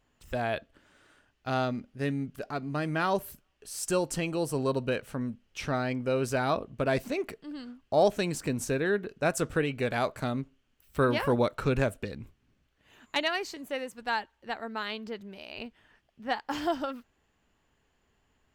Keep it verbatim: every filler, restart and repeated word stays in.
that um, then uh, my mouth still tingles a little bit from trying those out. But I think mm-hmm. all things considered, that's a pretty good outcome for, yeah. for what could have been. I know I shouldn't say this, but that, that reminded me that of